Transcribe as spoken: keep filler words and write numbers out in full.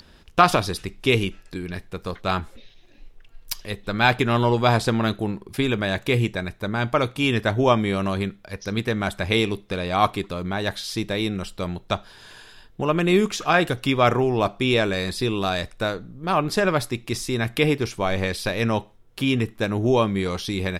tasaisesti kehittyyn, että, tota, että mäkin on ollut vähän semmoinen, kun filmejä kehitän, että mä en paljon kiinnitä huomioon noihin, että miten mä sitä heiluttelen ja agitoin, mä en jaksa siitä innostua, mutta mulla meni yksi aika kiva rulla pieleen sillä lailla, että mä oon selvästikin siinä kehitysvaiheessa en ole kiinnittänyt huomioon siihen,